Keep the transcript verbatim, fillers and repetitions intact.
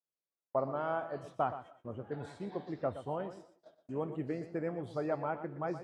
O Paraná é destaque. Nós já temos cinco aplicações e o ano que vem teremos aí a marca de mais